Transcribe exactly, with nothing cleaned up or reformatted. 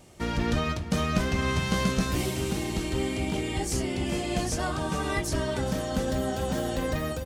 This is our time.